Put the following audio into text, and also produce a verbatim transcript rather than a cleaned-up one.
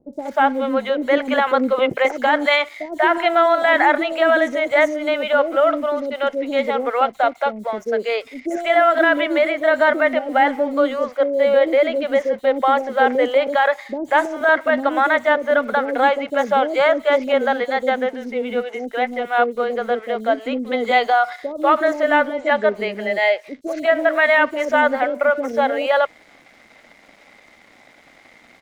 साथ में मौजूद बेल की अलामत को भी प्रेस कर दें ताकि मैं ऑनलाइन अर्निंग के हवाले से जैसे नई वीडियो अपलोड करूं उसकी नोटिफिकेशन पर वक्त आप तक पहुंच सके। इसके अलावा अगर आप भी मेरी तरह घर बैठे मोबाइल फोन को यूज करते हुए डेली के बेसिस पे पाँच हजार से लेकर दस हजार रुपए कमाना चाहते हो, अपना विड्रॉ पैसा और जैज कैश के अंदर लेना चाहते हैं तो इसी वीडियो के डिस्क्रिप्शन में आपको एक अदर वीडियो का लिंक मिल जाएगा, तो आपने उसे लाजमी जाकर देख लेना है। उसके अंदर मैंने आपके साथ हंड्रेड परसेंट रियल